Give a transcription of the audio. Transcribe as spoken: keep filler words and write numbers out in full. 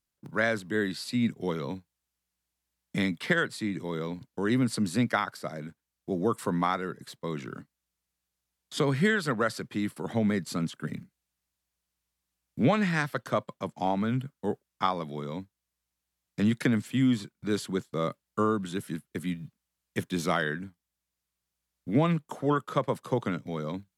raspberry seed oil and carrot seed oil, or even some zinc oxide, will work for moderate exposure. So here's a recipe for homemade sunscreen. One half a cup of almond or olive oil, and you can infuse this with uh, herbs if you if you if desired. One quarter cup of coconut oil,